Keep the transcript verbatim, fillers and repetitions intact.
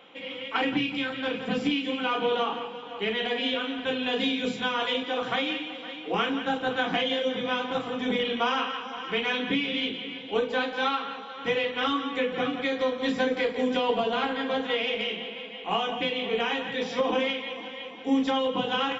अरबी के अंदर फसी जुमला बोला, कहने लगी अंतल्लज़ी युस्ना अलैकल खैर व अंत ततहय्यरु बिमा तखरुजु बिल मा मिनल बीरी। ओ चाचा, तेरे नाम के डंके तो मिस्र के कूचाओ बाजार में बज रहे हैं और तेरी विलायत के शोहरे कूचाओ बाजार